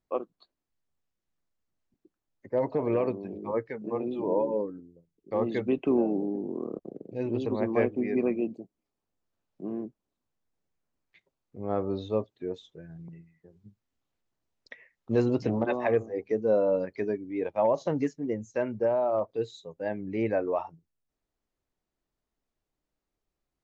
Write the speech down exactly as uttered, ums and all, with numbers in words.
الأرض. كوكب الأرض و- الكواكب برضو ن- اه الكواكب نسبته نسبة نسبة المياه فيها المية فيه كبيرة. كبيرة جدا. مم. ما بالظبط يا اسطى يعني نسبة المياه في حاجة موضوع. زي كده كده كبيرة. فهو أصلا جسم الإنسان ده قصة، فاهم، ليلة لوحده.